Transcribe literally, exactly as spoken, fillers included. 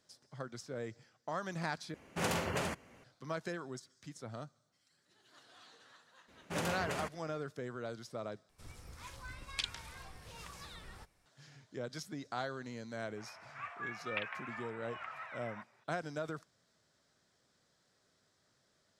hard to say. Arm and Hatchet. But my favorite was Pizza, huh? And then I have one other favorite I just thought I'd... Yeah, just the irony in that is, is uh, pretty good, right? Um, I had another...